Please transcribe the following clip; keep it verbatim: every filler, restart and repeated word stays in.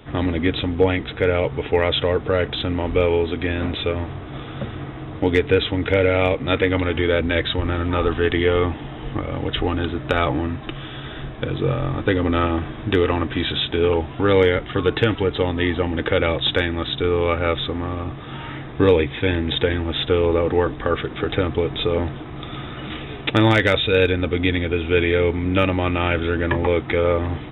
I'm going to get some blanks cut out before I start practicing my bevels again, so we'll get this one cut out, and I think I'm going to do that next one in another video. Uh, which one is it? That one. As, uh, I think I'm going to do it on a piece of steel. Really, for the templates on these, I'm going to cut out stainless steel. I have some uh, really thin stainless steel that would work perfect for templates. So, and like I said in the beginning of this video, none of my knives are going to look uh,